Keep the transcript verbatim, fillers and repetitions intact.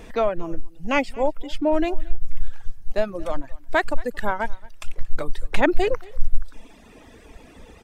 Going on a nice walk this morning. Then we're gonna pack up the car, go to camping.